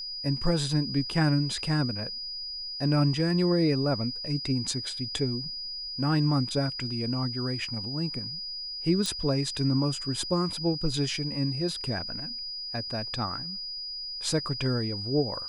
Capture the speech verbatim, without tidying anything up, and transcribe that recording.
in President Buchanan's cabinet, and on January eleventh, eighteen sixty-two, nine months after the inauguration of Lincoln, he was placed in the most responsible position in his cabinet at that time, Secretary of War.